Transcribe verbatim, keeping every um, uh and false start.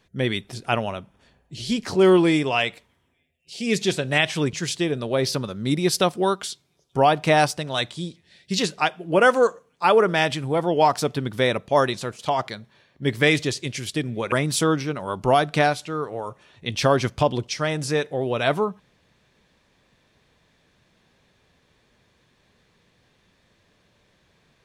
maybe I don't want to. He clearly like he is just a naturally interested in the way some of the media stuff works, broadcasting. Like he he's just I, whatever I would imagine. Whoever walks up to McVay at a party and starts talking, McVay's just interested in what a brain surgeon or a broadcaster or in charge of public transit or whatever.